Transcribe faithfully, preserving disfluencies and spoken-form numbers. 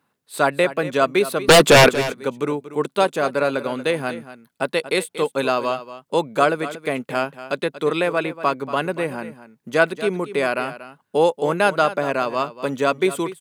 ਸਾਡੇ ਪੰਜਾਬੀ ਸੱਭਿਆਚਾਰ ਵਿੱਚ ਗੱਭਰੂ ਕੁੜਤਾ ਚਾਦਰਾ ਲਗਾਉਂਦੇ ਹਨ ਅਤੇ ਇਸ ਤੋਂ ਇਲਾਵਾ ਉਹ ਗਲ ਵਿੱਚ ਕੈਂਠਾ ਅਤੇ ਤੁਰਲੇ ਵਾਲੀ ਪੱਗ ਬੰਨ੍ਹਦੇ ਹਨ, ਜਦ ਕਿ ਮੁਟਿਆਰਾਂ ਉਹ ਉਹਨਾਂ ਦਾ ਪਹਿਰਾਵਾ ਪੰਜਾਬੀ ਸੂਟ